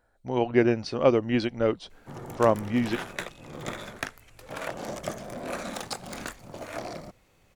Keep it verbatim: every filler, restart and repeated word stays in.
We'll get in some other music notes from music.